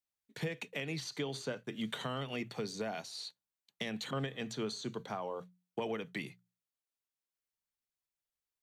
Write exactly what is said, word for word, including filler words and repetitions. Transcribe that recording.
pick any skill set that you currently possess and turn it into a superpower, what would it be?